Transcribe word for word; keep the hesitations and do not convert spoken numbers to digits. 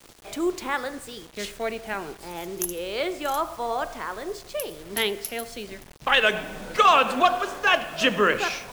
Two talents each. Here's forty talents. And here's your four talents change. Thanks. Hail Caesar. By the gods, what was that gibberish?